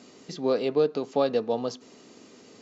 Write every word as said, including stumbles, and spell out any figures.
were able to foil the bomber's